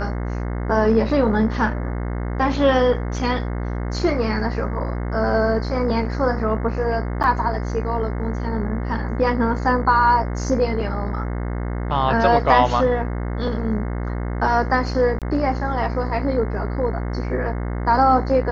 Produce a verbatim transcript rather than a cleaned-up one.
呃也是有门槛的。但是前去年的时候，呃去年年初的时候，不是大大的提高了工签的门槛，变成三八七零零了吗？啊，这么高吗？呃、但是，嗯嗯，呃，但是毕业生来说还是有折扣的，就是达到这个